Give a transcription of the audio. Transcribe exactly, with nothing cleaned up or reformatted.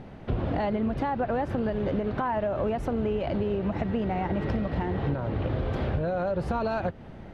للمتابع ويصل للقارئ ويصل لمحبينا يعني في كل مكان. نعم. رسالة